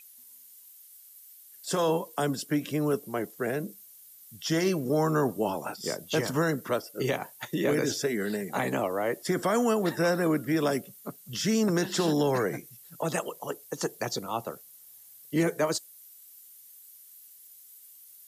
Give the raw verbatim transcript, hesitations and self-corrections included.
So I'm speaking with my friend, J. Warner Wallace. Yeah, Jim. That's very impressive. Yeah. yeah Way to say your name. I know, right? See, if I went with that, it would be like Jean Mitchell-Laurie. oh, that oh, that's, a, that's an author. You know, that was